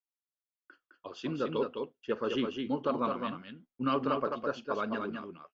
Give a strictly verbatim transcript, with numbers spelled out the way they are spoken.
Al cim de tot s'hi afegí, molt tardanament, una altra petita espadanya lunar.